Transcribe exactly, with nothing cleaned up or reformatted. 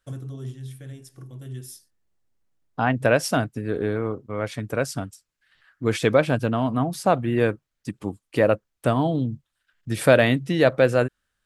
São metodologias diferentes por conta disso. Ah, interessante. Eu, eu eu achei interessante. Gostei bastante. Eu não, não sabia, tipo, que era tão diferente, apesar